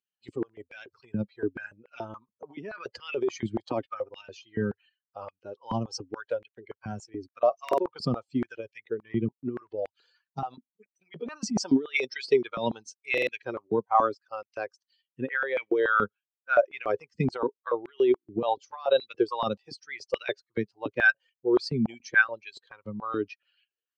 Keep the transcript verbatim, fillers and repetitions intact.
Thank you for letting me back clean up here, Ben. Um, we have a ton of issues we've talked about over the last year um, that a lot of us have worked on different capacities, but I'll, I'll focus on a few that I think are native, notable. Um, we've begun to see some really interesting developments in the kind of war powers context, in an area where, uh, you know, I think things are, are really well trodden, but there's a lot of history still to excavate, to look at, where we're seeing new challenges kind of emerge.